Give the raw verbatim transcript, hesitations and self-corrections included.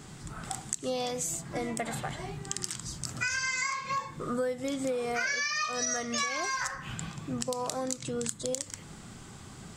Yes, and butterfly. Will be there on Monday, go on Tuesday.